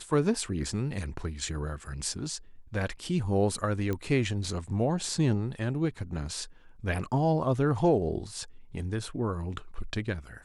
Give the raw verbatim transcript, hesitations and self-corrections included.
For this reason, and please your reverences, that keyholes are the occasions of more sin and wickedness than all other holes in this world put together.